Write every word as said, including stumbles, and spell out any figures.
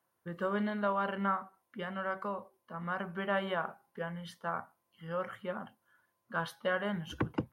Beethovenen laugarrena, pianorako, Tamar Beraia pianista georgiar gaztearen eskutik.